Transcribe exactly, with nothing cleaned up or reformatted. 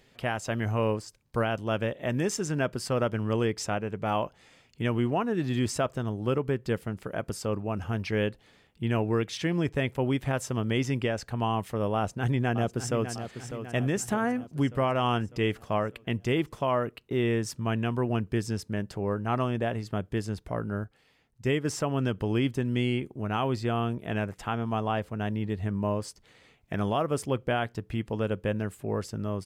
Cast. I'm your host, Brad Levitt, and this is an episode I've been really excited about. You know, we wanted to do something a little bit different for episode one hundred. You know, we're extremely thankful. We've had some amazing guests come on for the last ninety-nine last episodes. ninety-nine episodes. And this time we brought on Dave Clark. And Dave Clark is my number one business mentor. Not only that, he's my business partner. Dave is someone that believed in me when I was young and at a time in my life when I needed him most. And a lot of us look back to people that have been there for us in those